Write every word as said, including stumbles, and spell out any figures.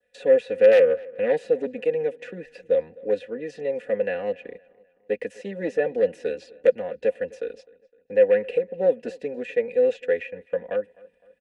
source of error, and also the beginning of truth to them, was reasoning from analogy. They could see resemblances, but not differences, and they were incapable of distinguishing illustration from art.